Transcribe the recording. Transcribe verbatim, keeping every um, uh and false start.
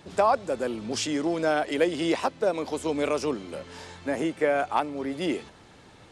تعدد المشيرون إليه حتى من خصوم الرجل، ناهيك عن مريديه.